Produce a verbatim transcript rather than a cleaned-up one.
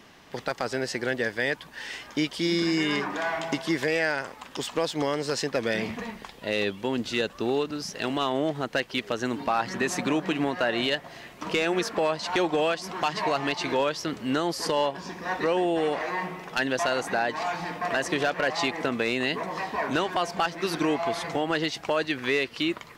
por estar fazendo esse grande evento e que, e que venha os próximos anos assim também. É, bom dia a todos, é uma honra estar aqui fazendo parte desse grupo de montaria, que é um esporte que eu gosto, particularmente gosto, não só para o aniversário da cidade, mas que eu já pratico também, né? Não faço parte dos grupos, como a gente pode ver aqui,